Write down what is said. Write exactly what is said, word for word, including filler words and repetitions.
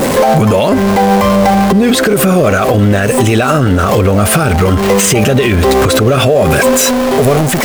God dag. Nu ska du få höra om när lilla Anna och långa farbrorn seglade ut på stora havet och vad de fick